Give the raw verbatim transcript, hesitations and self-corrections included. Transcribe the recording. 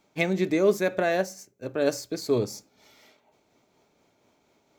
O reino de Deus é para essas, é para essas pessoas.